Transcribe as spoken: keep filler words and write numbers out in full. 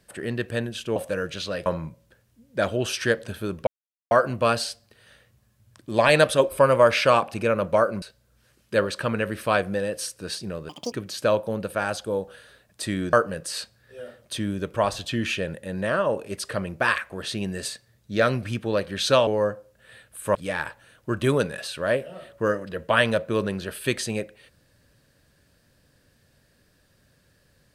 after independent stores that are just like um that whole strip, the, the Barton bus, lineups out front of our shop to get on a Barton that was coming every five minutes. This, you know, the of Stelco and Dofasco to apartments, yeah. to the prostitution, and now it's coming back. We're seeing this young people like yourself, or from yeah, we're doing this right. Yeah. We're they're buying up buildings, they're fixing it.